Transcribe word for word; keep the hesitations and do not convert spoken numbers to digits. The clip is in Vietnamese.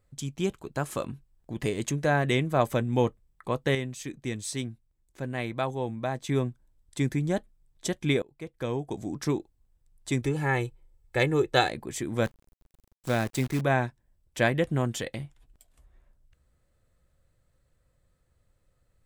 chi tiết của tác phẩm. Cụ thể chúng ta đến vào phần một có tên Sự tiền sinh. Phần này bao gồm ba chương. Chương thứ nhất, chất liệu kết cấu của vũ trụ. Chương thứ hai, cái nội tại của sự vật. Và chương thứ ba, trái đất non trẻ.